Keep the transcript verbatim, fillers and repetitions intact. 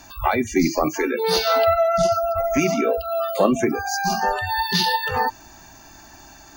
iFree von Philips. Video von Philips.